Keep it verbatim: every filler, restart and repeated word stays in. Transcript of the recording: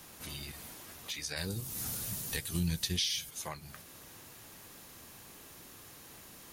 wie Giselle, Der grüne Tisch von